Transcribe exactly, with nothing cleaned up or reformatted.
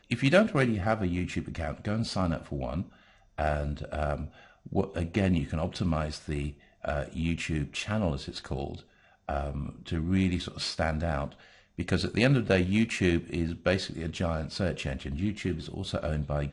If you don't already have a YouTube account, go and sign up for one. And um, what, again, you can optimize the uh, YouTube channel, as it's called, um, to really sort of stand out. Because at the end of the day, YouTube is basically a giant search engine. YouTube is also owned by